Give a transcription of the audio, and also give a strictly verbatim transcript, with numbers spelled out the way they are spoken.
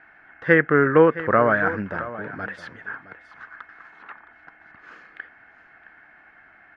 테이블로 돌아와야 한다고 말했습니다.